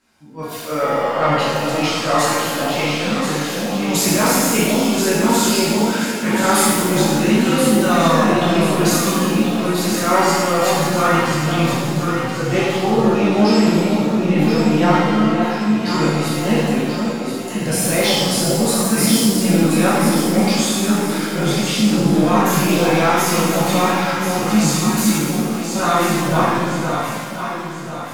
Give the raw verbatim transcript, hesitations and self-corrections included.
в рамките на различни кралски значения, но сега се сетим за едно също прекрасно произведение на лингвистики, което се казва „Фонтаните за лингва“, където ние можем да невероятно чуем извинете, да срещам с различни невероятни творчества, различни модулации, вариации на това, какви звуци прави това.